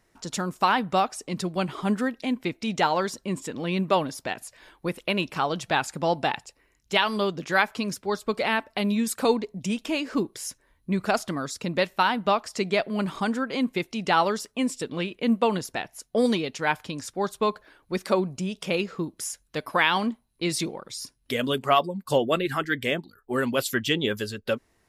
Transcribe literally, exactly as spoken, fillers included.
to turn five bucks into one hundred fifty dollars instantly in bonus bets with any college basketball bet. Download the DraftKings Sportsbook app and use code D K Hoops. New customers can bet five bucks to get one hundred fifty dollars instantly in bonus bets only at DraftKings Sportsbook with code D K Hoops. The crown is yours. Gambling problem? Call one eight hundred gambler or in West Virginia, visit the